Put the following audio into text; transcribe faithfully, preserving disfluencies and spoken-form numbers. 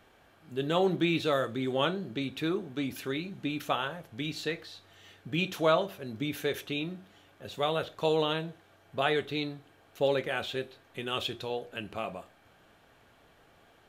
The known B's are B one, B two, B three, B five, B six, B twelve, and B fifteen, as well as choline, biotin, folic acid, inositol, and P A B A.